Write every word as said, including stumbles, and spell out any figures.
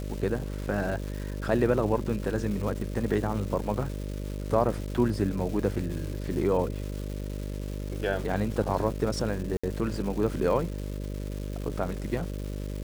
وكده. فخلي بالك برضو انت لازم من وقت للتاني بعيد عن البرمجه تعرف التولز اللي موجوده في ال في الاي اي. جامد. يعني انت تعرضت مثلا لتولز موجوده في الاي اي او اتعاملت بيها؟